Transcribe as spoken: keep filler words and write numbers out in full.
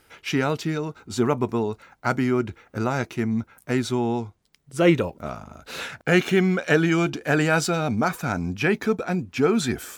Shealtiel, Zerubbabel, Abiud, Eliakim, Azor, Zadok, ah. Achim, Eliud, Eleazar, Mathan, Jacob, and Joseph.